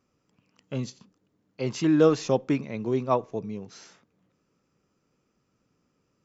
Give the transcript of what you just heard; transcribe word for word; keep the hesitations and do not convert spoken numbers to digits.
and and she loves shopping and going out for meals